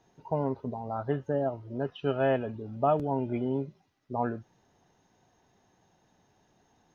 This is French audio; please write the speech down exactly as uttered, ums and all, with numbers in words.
Elle se rencontre dans la réserve naturelle de Bawangling dans le